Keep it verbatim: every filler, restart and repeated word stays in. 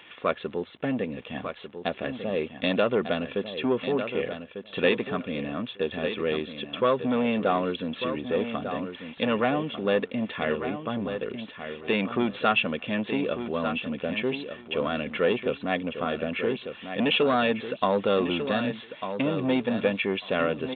flexible spending account, flexible F S A, and other benefits to afford care. Today, the company announced it has raised twelve million dollars in Series A funding in a round led entirely by mothers. They include Sasha McKenzie of Wellington Ventures, Joanna Drake of Magnify Ventures, Initialide's Alda Lou Dennis, and Maven Ventures' Sarah Des